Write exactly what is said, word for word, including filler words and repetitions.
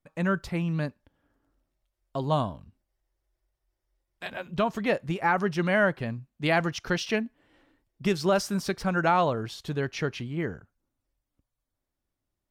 entertainment alone. And don't forget, the average American, the average Christian, gives less than six hundred dollars to their church a year.